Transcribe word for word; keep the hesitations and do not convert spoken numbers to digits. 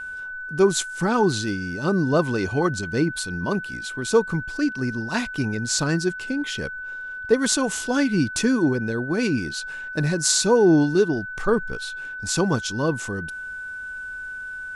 Those frowsy, unlovely hordes of apes and monkeys were so completely lacking in signs of kingship. They were so flighty, too, in their ways, and had so little purpose, and so much love for